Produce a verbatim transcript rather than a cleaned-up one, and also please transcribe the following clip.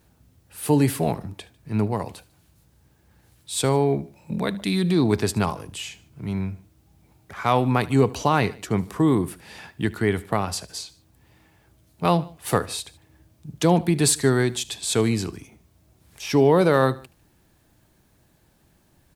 fully formed in the world. So what do you do with this knowledge? I mean, how might you apply it to improve your creative process? Well, first, don't be discouraged so easily. Sure, there are